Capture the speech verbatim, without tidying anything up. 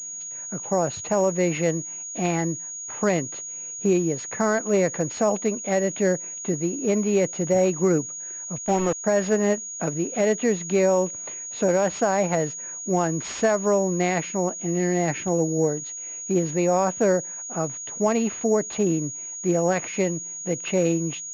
across television and print. He is currently a consulting editor to the India Today Group. A former president of the Editors Guild, Surdesai has won several national and international awards. He is the author of twenty fourteen, The Election That Changed